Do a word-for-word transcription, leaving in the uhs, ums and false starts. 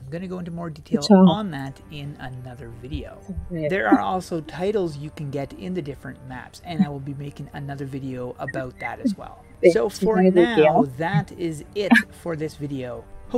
I'm going to go into more detail so, on that in another video. Yeah. There are also titles you can get in the different maps, and I will be making another video about that as well. So for now, that is it for this video.